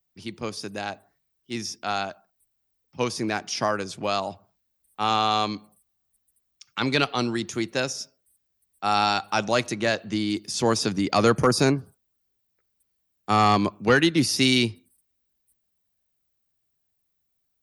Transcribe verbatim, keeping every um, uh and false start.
he posted that. He's uh, posting that chart as well. Um, I'm going to unretweet this. Uh, I'd like to get the source of the other person. Um, where did you see?